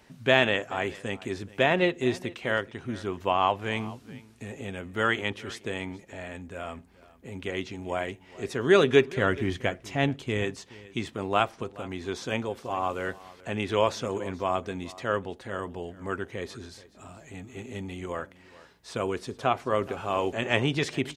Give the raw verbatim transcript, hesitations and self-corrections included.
Bennett, I think, is Bennett is the character who's evolving in, in a very interesting and um, engaging way. It's a really good character. He's got ten kids. He's been left with them. He's a single father, and he's also involved in these terrible, terrible murder cases uh, in, in, in New York. So it's a tough road to hoe, and, and he just keeps